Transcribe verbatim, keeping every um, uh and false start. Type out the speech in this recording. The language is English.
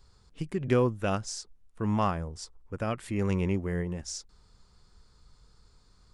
He could go thus for miles without feeling any weariness.